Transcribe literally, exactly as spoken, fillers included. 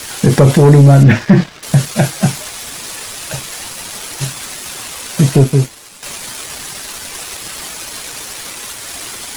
C'est pas pour le mal. Tout à fait.